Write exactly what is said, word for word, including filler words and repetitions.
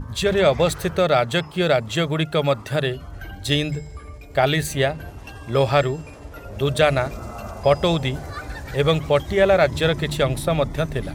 ରାଜ୍ୟରେ ଅବସ୍ଥିତ ରାଜକୀୟ ରାଜ୍ୟଗୁଡ଼ିକ ମଧ୍ୟରେ ଜିନ୍ଦ୍, କାଲିସିଆ, ଲୋହାରୁ, ଦୁଜାନା, ପଟୌଦି ଏବଂ ପଟିଆଲା ରାଜ୍ୟର କିଛି ଅଂଶ ମଧ୍ୟ ଥିଲା ।